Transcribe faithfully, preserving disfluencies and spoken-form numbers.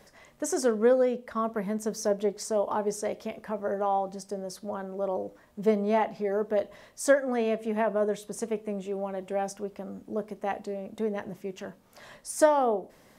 This is a really comprehensive subject, so obviously I can't cover it all just in this one little vignette here, but certainly if you have other specific things you want addressed, we can look at that, doing, doing that in the future. So